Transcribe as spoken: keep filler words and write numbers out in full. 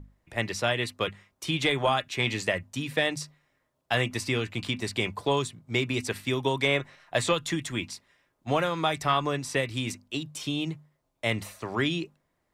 appendicitis, but T J Watt changes that defense. I think the Steelers can keep this game close. Maybe it's a field goal game. I saw two tweets. One of them, Mike Tomlin, said he's eighteen and three